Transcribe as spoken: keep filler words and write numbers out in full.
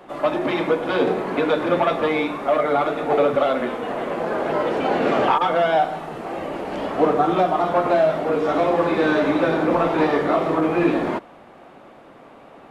மதிப்பையும் பெற்று இந்த திருமணத்தை அவர்கள் நடத்தி கொண்டிருக்கிறார்கள். ஆக ஒரு நல்ல மனப்பட்ட ஒரு சகோதரனுடைய இந்த திருமணத்திலே கலந்து கொண்டு